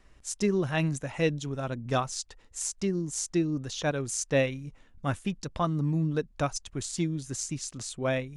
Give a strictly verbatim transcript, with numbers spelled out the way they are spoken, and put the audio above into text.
Still hangs the hedge without a gust, still, still the shadows stay. My feet upon the moonlit dust pursues the ceaseless way.